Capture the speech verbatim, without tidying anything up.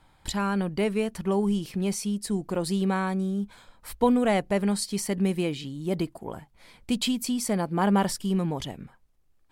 Přáno devět dlouhých měsíců k rozjímání v ponuré pevnosti sedmi věží Jedikule, tyčící se nad Marmarským mořem.